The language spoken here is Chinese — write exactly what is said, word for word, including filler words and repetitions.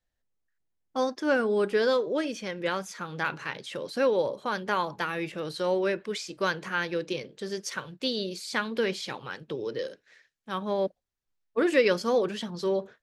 哦，对，我觉得我以前比较常打排球，所以我换到打羽球的时候，我也不习惯它有点就是场地相对小蛮多的，然后我就觉得有时候我就想说，